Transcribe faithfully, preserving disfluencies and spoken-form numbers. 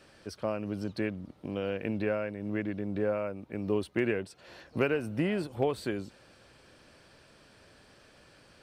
Genghis Khan visited uh, India and invaded India in, in those periods, whereas these horses